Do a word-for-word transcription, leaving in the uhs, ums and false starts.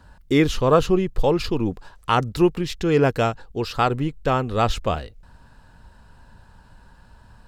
এর সরাসরি ফলস্বরূপ আর্দ্রপৃষ্ঠ এলাকা ও সার্বিক টান হ্রাস পায়।